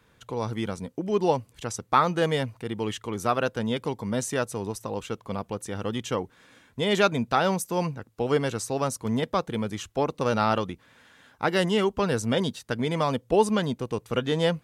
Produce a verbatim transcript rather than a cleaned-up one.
V školách výrazne ubudlo. V čase pandémie, kedy boli školy zavreté niekoľko mesiacov, zostalo všetko na pleciach rodičov. Nie je žiadnym tajomstvom, tak povieme, že Slovensko nepatrí medzi športové národy. Ak aj nie je úplne zmeniť, tak minimálne pozmeniť toto tvrdenie